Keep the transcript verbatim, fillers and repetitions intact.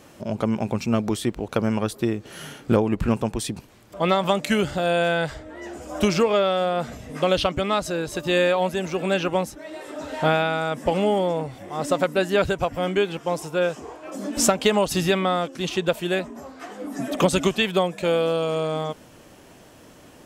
on, on continue à bosser pour quand même rester là-haut le plus longtemps possible. On a vaincu euh, toujours euh, dans le championnat, c'était onzième journée je pense. Euh, pour nous, ça fait plaisir de ne pas prendre un but, je pense que c'était cinquième ou sixième clean sheet d'affilée consécutif. Donc, euh